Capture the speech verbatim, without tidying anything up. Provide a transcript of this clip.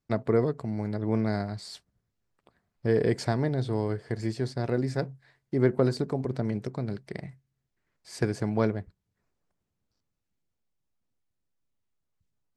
una prueba como en algunas eh, exámenes o ejercicios a realizar y ver cuál es el comportamiento con el que se desenvuelven.